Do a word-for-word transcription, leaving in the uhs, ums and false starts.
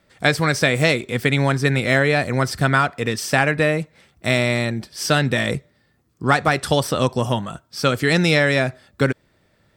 I just want to say, hey, if anyone's in the area and wants to come out, it is Saturday and Sunday, right by Tulsa, Oklahoma. So if you're in the area, go to